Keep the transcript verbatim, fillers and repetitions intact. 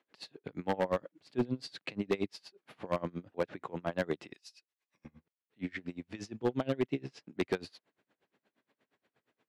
more students, candidates from what we call minorities, usually visible minorities, because